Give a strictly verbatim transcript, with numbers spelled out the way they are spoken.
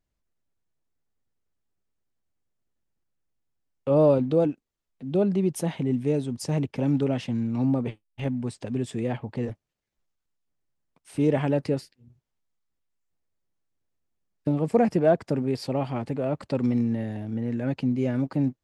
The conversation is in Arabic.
اه الدول الدول دي بتسهل الفيز وبتسهل الكلام دول عشان هم بيحبوا يستقبلوا سياح وكده. في رحلات يا اسطى. سنغافورة هتبقى اكتر بصراحة، هتبقى اكتر من من الاماكن دي يعني. ممكن